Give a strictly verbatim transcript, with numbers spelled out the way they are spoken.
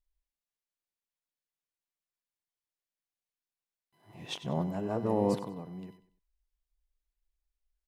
Ještě on al lado dormir.